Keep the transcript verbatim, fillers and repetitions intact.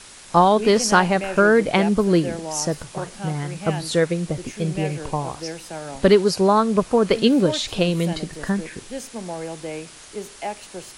"All this I have heard and believed," said the white man, observing that the Indian paused. "But it was long before the English came into the country." This Memorial Day is extra special.